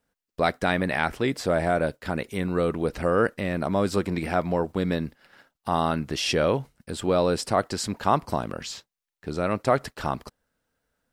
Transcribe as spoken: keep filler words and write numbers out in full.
Black Diamond athlete, so I had a kind of inroad with her, and I'm always looking to have more women on the show, as well as talk to some comp climbers, because I don't talk to comp climbers.